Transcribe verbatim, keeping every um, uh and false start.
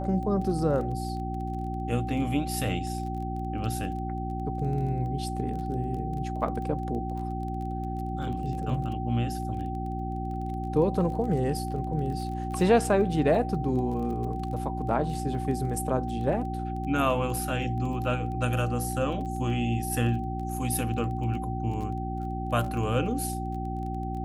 com quantos anos? Eu tenho vinte e seis. E você? Eu com vinte e três, vinte e quatro daqui a pouco. Ah, mas então, então tá no começo também. Tô, tô no começo, tô no começo. Você já saiu direto do, da faculdade? Você já fez o mestrado direto? Não, eu saí do, da, da graduação, fui, ser, fui servidor público por quatro anos.